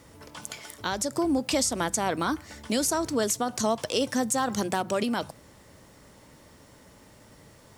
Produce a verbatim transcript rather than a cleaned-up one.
आजको मुख्य समाचारमा न्यू साउथ वेल्समा थप एक हजार भन्दा बढीमा